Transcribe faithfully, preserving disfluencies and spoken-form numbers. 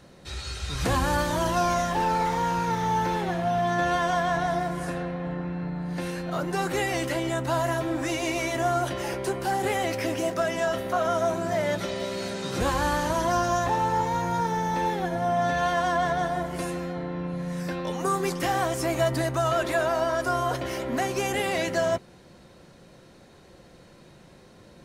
언덕을 달려 바람 위로 두 팔을 크게 벌려 falling rise 온몸이 다 새가 돼버려도 날개를 더